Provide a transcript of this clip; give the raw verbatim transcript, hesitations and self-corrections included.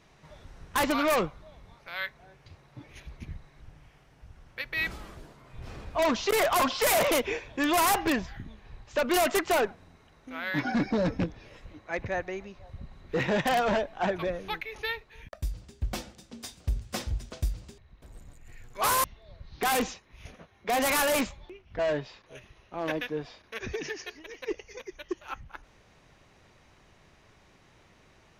Eyes on the road! Sorry. Beep beep! Oh shit! Oh shit! This is what happens! Stop being on TikTok! Sorry. iPad baby. iPad. What the fuck you say? Oh! Guys! Guys, I got lace! Guys, I don't like this.